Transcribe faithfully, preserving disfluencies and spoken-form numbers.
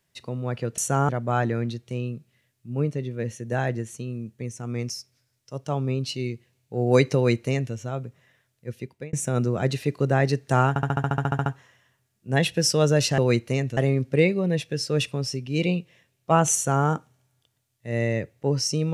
como é que eu trabalho, onde tem muita diversidade, assim, pensamentos totalmente oito ou oitenta, sabe? Eu fico pensando, a dificuldade tá nas pessoas acharem oitenta, darem emprego, ou nas pessoas conseguirem passar é, por cima